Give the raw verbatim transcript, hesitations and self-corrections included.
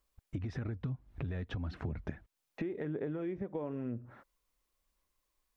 y que ese reto le ha hecho más fuerte. Sí, él, él lo dice con,